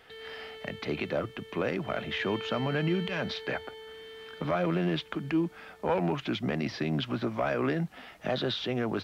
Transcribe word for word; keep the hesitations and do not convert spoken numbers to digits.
and take it out to play while he showed someone a new dance step. A violinist could do almost as many things with a violin as a singer with